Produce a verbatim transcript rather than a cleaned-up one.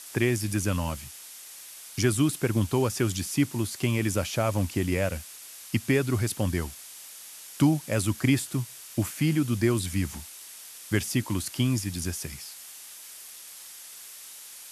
treze, dezenove. Jesus perguntou a seus discípulos quem eles achavam que ele era, e Pedro respondeu: Tu és o Cristo, o Filho do Deus vivo. Versículos quinze e dezesseis.